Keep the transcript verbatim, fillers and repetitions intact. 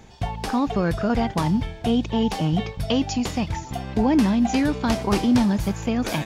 Call for a quote at one eight eight eight, eight two six, one nine zero five or email us at sales at